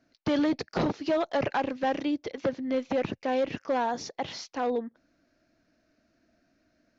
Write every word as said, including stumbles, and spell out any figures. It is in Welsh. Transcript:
Dylid cofio yr arferid ddefnyddio'r gair glas ers talwm.